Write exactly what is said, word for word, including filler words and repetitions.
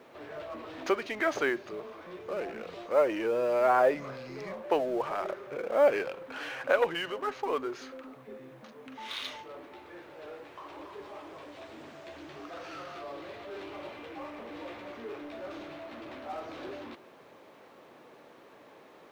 Todo King aceito. Aí, ó. Aí, ó. Aí, porra. Aí, ó. É horrível, mas foda-se.